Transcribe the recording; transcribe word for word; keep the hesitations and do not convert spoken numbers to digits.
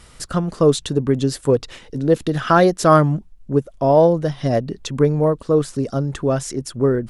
come close to the bridge's foot. It lifted high its arm with all the head to bring more closely unto us its word.